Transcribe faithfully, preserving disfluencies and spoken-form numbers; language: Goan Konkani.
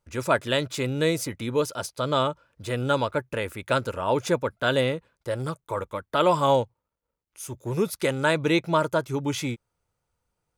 म्हजे फाटल्यान चेन्नय सिटी बस आसतना जेन्ना म्हाका ट्रॅफिकांत रावचें पडटालें तेन्ना कडकडटालों हांव. चुकूनच केन्नाय ब्रेक मारतात ह्यो बशी.